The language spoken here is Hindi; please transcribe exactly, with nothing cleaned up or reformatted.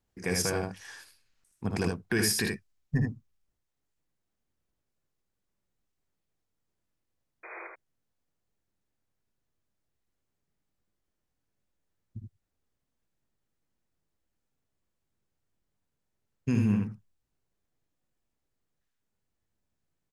कैसा मतलब ट्विस्ट है। हम्म।